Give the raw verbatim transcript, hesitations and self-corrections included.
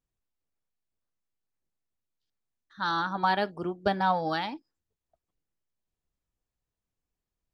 हाँ, हमारा ग्रुप बना हुआ है।